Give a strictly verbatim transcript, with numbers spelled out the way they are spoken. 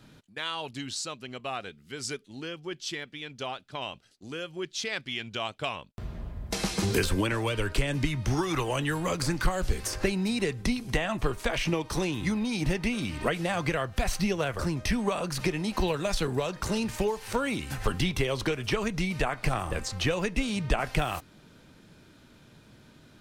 Now do something about it. Visit live with champion dot com. live with champion dot com. This winter weather can be brutal on your rugs and carpets. They need a deep down professional clean. You need Hadid. Right now, get our best deal ever. Clean two rugs, get an equal or lesser rug cleaned for free. For details, go to joe hadid dot com. That's joe hadid dot com.